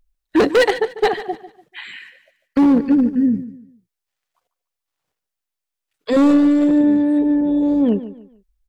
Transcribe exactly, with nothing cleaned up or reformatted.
うんうんうん。うーん。